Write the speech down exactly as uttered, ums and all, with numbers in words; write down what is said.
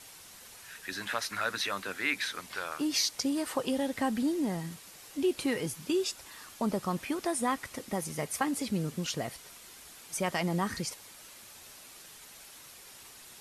Wir sind fast ein halbes Jahr unterwegs und da... Äh ich stehe vor Ihrer Kabine. Die Tür ist dicht und der Computer sagt, dass sie seit zwanzig Minuten schläft. Sie hat eine Nachricht...